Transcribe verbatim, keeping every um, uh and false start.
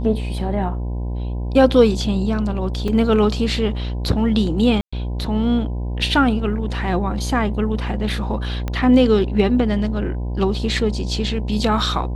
给取消掉。要做以前一样的楼梯，那个楼梯是从里面从上一个露台往下一个露台的时候，它那个原本的那个楼梯设计其实比较好，